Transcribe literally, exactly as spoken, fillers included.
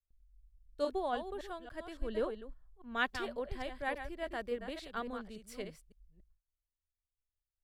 তবু অল্প সংখ্যাতে হলেও মাঠে ওঠায় প্রার্থীরা তাদের বেশ আমল দিচ্ছে।